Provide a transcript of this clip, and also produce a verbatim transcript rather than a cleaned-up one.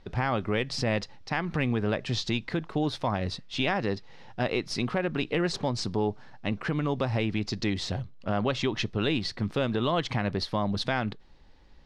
The power grid said tampering with electricity could cause fires. She added, uh, it's incredibly irresponsible and criminal behaviour to do so. Uh, West Yorkshire Police confirmed a large cannabis farm was found